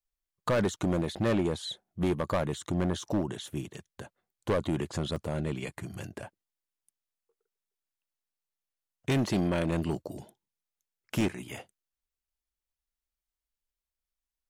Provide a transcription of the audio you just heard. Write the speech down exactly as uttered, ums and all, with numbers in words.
kahdeskymmenesneljäs kahdeskymmeneskuudes viidettä tuhatyhdeksänsataaneljäkymmentä. Ensimmäinen luku. Kirje.